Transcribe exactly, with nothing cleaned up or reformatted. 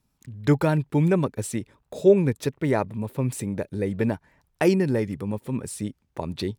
ꯗꯨꯀꯥꯟ ꯄꯨꯝꯅꯃꯛ ꯑꯁꯤ ꯈꯣꯡꯅ ꯆꯠꯄ ꯌꯥꯕ ꯃꯐꯝꯁꯤꯡꯗ ꯂꯩꯕꯅ ꯑꯩꯅ ꯂꯩꯔꯤꯕ ꯃꯐꯝ ꯑꯁꯤ ꯄꯥꯝꯖꯩ꯫